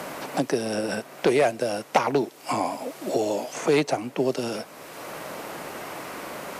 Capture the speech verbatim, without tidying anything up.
那个对岸的大陆啊，我非常多的